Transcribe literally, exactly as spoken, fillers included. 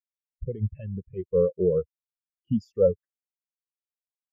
putting pen to paper or keystroke